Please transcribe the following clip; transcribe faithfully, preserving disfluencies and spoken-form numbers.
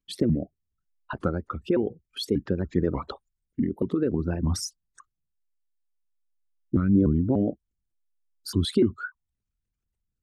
しても働きかけをしていただければということでございます。何よりも組織力、